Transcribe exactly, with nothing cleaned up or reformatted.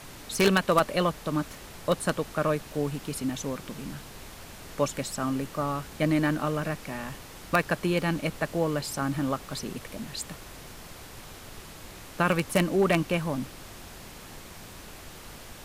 Silmät ovat elottomat, otsatukka roikkuu hikisinä suortuvina. Poskessa on likaa ja nenän alla räkää, vaikka tiedän, että kuollessaan hän lakkasi itkemästä. Tarvitsen uuden kehon.